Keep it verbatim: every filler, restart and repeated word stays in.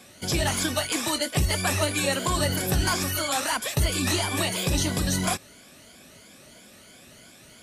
Рap живе і буде, так тепер повір. Вулиця – це наша сила, рап, це і є ми. І ще будеш про...